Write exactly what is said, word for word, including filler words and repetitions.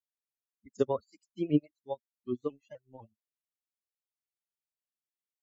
It's about sixty minutes walk to Zhongshan Mall.